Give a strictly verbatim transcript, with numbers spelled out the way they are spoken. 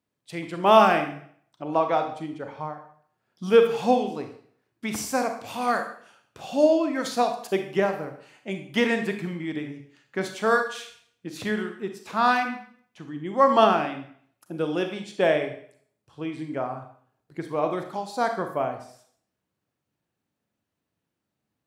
Change your mind and allow God to change your heart. Live holy. Be set apart. Pull yourself together and get into community. Because church, it's here to, it's time to renew our mind and to live each day pleasing God. Because what others call sacrifice,